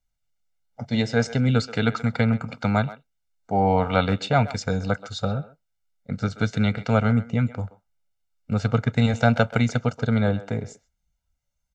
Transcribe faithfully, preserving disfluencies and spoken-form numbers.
Tú ya sabes que a mí los Kellogg's me caen un poquito mal por la leche, aunque sea deslactosada. Entonces pues tenía que tomarme mi tiempo. No sé por qué tenías tanta prisa por terminar el test.